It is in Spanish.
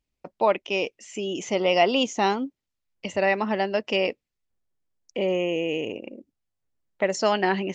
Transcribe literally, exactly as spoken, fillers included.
porque si se legalizan, estaríamos hablando que eh, personas en